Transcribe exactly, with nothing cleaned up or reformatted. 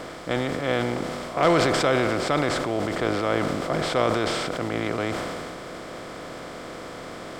And, and I was excited in Sunday school because I, I saw this immediately.